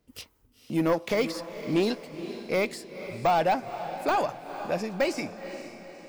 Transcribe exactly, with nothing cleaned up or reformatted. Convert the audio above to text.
You know, cakes, milk, eggs, butter, flour. That's it, basic.